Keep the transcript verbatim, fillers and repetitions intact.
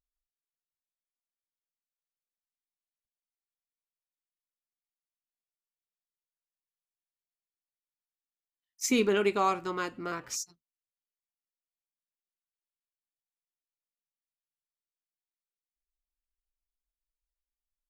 Sì, me lo ricordo Mad Max.